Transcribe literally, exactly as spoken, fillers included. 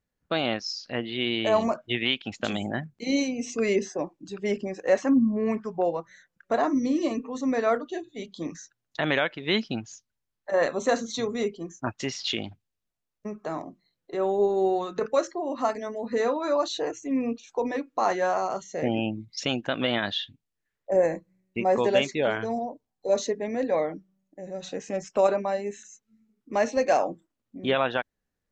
Conheço. É É de, uma de Vikings de- também, né? isso, isso, de Vikings. Essa é muito boa. Pra mim, é incluso melhor do que Vikings. É melhor que Vikings? É, você assistiu Vikings? Assisti. Então, eu depois que o Ragnar morreu, eu achei assim que ficou meio paia a, a série. Sim, sim, também acho. É, mas Ficou The bem Last pior. Kingdom eu achei bem melhor. É, eu achei assim a história mais mais legal. E Hum. ela já